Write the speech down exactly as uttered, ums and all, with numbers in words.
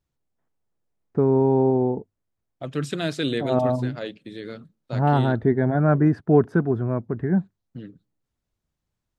तो आप थोड़े से ना ऐसे लेवल थोड़े से अम, हाई कीजिएगा हाँ ताकि। हाँ ठीक है, मैं ना अभी स्पोर्ट्स से पूछूंगा आपको, ठीक है। हम्म।